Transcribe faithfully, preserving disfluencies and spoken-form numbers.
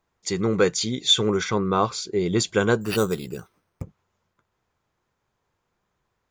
Ses non-bâtis sont le Champ de Mars et l'Esplanade des Invalides.